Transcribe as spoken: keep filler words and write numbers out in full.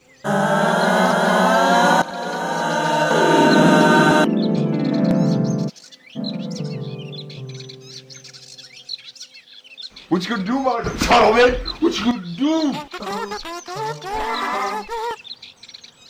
What you gonna do about it, man? What you gonna do?